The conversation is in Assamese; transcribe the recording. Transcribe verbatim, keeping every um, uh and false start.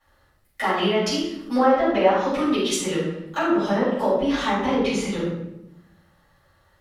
কালি ৰাতি মই এটা বেয়া সপোন দেখিছিলোঁ আৰু ভয়ত কঁপি সাৰ পাই উঠিছিলোঁ।